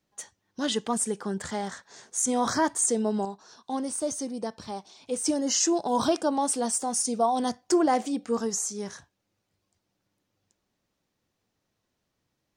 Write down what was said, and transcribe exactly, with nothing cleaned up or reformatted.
Moi, je pense le contraire. Si on rate ce moment, on essaie celui d'après. Et si on échoue, on recommence l'instant suivant. On a toute la vie pour réussir.